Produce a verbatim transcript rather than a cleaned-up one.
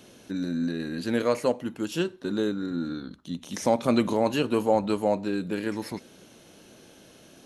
les générations plus petites les- qui, qui sont en train de grandir devant, devant des, des réseaux sociaux